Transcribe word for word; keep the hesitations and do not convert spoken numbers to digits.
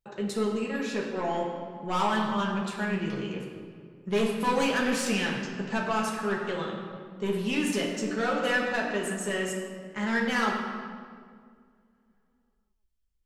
into a leadership role while I'm on maternity leave. They fully understand the Pet Boss curriculum. They've used it to grow their pet businesses and are now